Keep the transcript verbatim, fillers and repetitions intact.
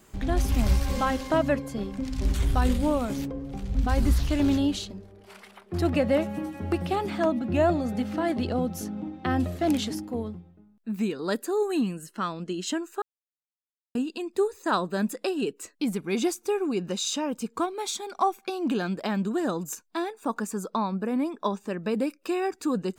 Classrooms by poverty, by wars, by discrimination. Together, we can help girls defy the odds and finish school. The Little Wings Foundation in two thousand eight is registered with the Charity Commission of England and Wales and focuses on bringing orthopedic care to the